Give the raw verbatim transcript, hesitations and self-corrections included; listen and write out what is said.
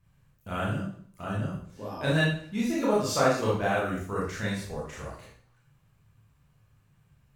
I know, I know. And Wow. then you think about the size of a battery for a transport truck.